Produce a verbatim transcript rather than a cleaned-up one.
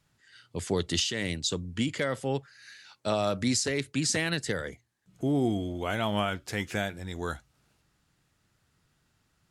of Fort Duchesne. So be careful, uh, be safe, be sanitary. Ooh, I don't want to take that anywhere.